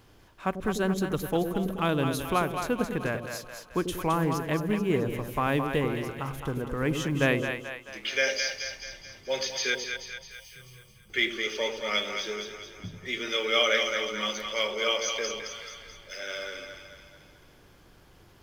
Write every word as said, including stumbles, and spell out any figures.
had presented the Falkland Islands flag to the cadets, which flies every year for five days after Liberation Day. The cadets wanted to people of the Falkland Islands, even though we are eight thousand miles apart, we are still uh,